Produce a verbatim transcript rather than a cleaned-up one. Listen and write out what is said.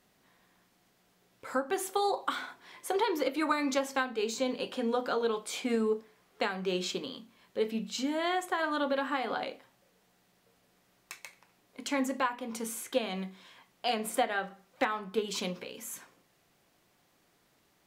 purposeful. Sometimes if you're wearing just foundation, it can look a little too foundation-y. But if you just add a little bit of highlight, it turns it back into skin instead of foundation face.